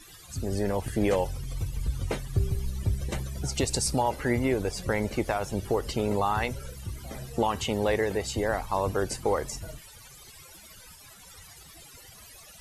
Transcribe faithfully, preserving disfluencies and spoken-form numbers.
It's Mizuno Feel. It's just a small preview of the spring two thousand fourteen line, launching later this year at Holabird Sports.